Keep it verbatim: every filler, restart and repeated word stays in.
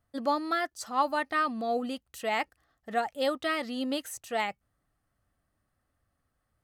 एल्बममा छवटा मौलिक ट्र्याक र एउटा रिमिक्स ट्र्याक।